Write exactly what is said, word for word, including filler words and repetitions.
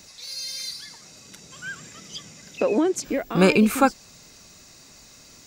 Mais une fois